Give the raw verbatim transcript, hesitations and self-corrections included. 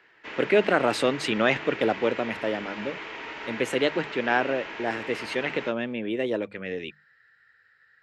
¿Por qué otra razón, si no es porque la puerta me está llamando, empezaría a cuestionar las decisiones que tomé en mi vida y a lo que me dedico?